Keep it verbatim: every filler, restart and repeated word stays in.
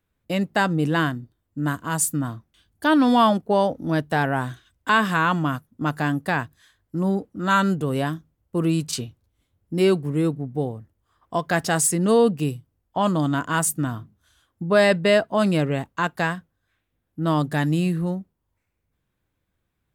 Inter Milan na Arsenal. Kanu Nwankwo nwetara aha ama maka nke a na ndụ ya pụrụ iche n'egwuregwu bọọlụ, ọkachasị n'oge ọ nọ na Arsenal, bụ ebe o nyere aka n'ọganihu